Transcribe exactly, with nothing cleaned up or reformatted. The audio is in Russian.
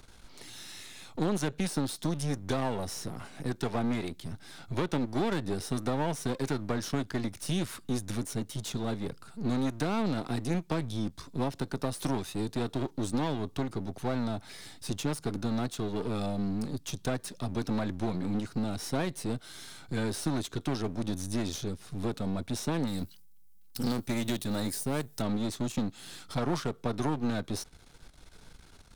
Он записан в студии Далласа, это в Америке. В этом городе создавался этот большой коллектив из двадцати человек. Но недавно один погиб в автокатастрофе. Это я узнал вот только буквально сейчас, когда начал э, читать об этом альбоме. У них на сайте, э, ссылочка тоже будет здесь же, в этом описании. Но перейдете на их сайт, там есть очень хорошее подробное описание.